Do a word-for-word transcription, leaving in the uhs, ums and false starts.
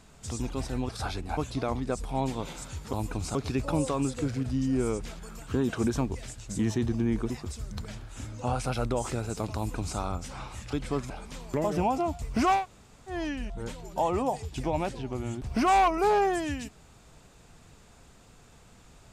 Donner conseil à moi, ça génial. Je crois qu'il a envie d'apprendre, je rentre comme ça. Je crois qu'il est content de ce que je lui dis. Euh... Il est trop décent quoi. Il essaye de donner des conseils quoi. Ah ça j'adore qu'il a cette entente comme ça. Après tu vois, je... Oh c'est moi ça. Joli. Oh lourd. Tu peux en mettre, j'ai pas bien vu. Joli.